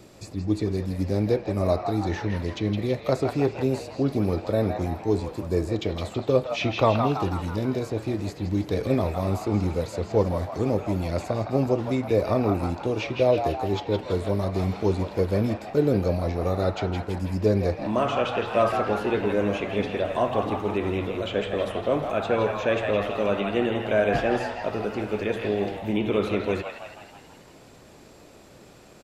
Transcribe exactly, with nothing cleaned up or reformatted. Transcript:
distribuție de dividende până la treizeci și unu decembrie, ca să fie prins ultimul tren cu impozit de zece la sută și ca multe dividende să fie distribuite în avans în diverse forme. În opinia sa, vom vorbi de anul viitor și de alte creșteri pe zona de impozit pe venit, pe lângă majorarea celui pe dividende. M-aș aștepta să considere guvernul și creșterea altor tipuri de venituri la șaisprezece la sută. Acel șaisprezece la sută la dividende nu prea are sens atâta timp cât restul veniturilor se impozitează.